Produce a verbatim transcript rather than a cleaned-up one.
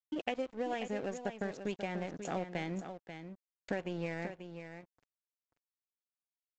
I didn't realize it was the first weekend it's open for the year.